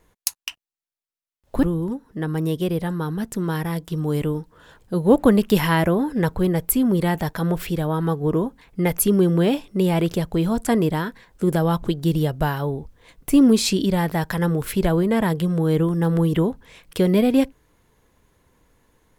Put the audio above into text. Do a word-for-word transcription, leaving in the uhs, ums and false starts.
Kuru na manyegerera ma matu ma rangi mwerũ. Gũkũ nĩ kĩharo na kwĩna timu irathaka mũbira wa magũrũ na timu ĩmwe nĩ yarĩkia kwĩhotanĩra thutha wa kũingĩria mbaũ. Timu ici irathaka na mũbira wĩna rangi mwerũ na mũirũ, kĩonereria